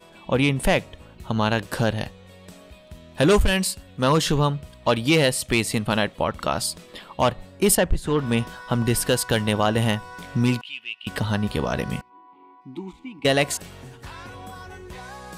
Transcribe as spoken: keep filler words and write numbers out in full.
और ये इनफैक्ट हमारा घर है। हेलो फ्रेंड्स, मैं हूं शुभम और ये है स्पेस इनफिनाइट पॉडकास्ट। और इस एपिसोड में हम डिस्कस करने वाले हैं मिल्की वे की कहानी के बारे में। दूसरी गैलेक्सी